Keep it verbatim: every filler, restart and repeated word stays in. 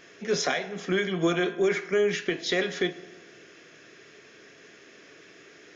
Der Seitenflügel wurde ursprünglich speziell für